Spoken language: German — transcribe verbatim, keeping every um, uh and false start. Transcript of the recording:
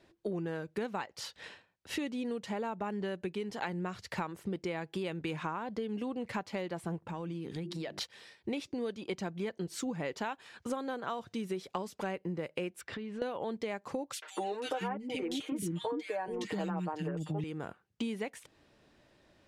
ohne Gewalt. Für die Nutella-Bande beginnt ein Machtkampf mit der GmbH, dem Ludenkartell, das Sankt Pauli regiert. Nicht nur die etablierten Zuhälter, sondern auch die sich ausbreitende AIDS-Krise und der Koks-Boom bereiten dem Kies und der Nutella-Bande Probleme. Die sechs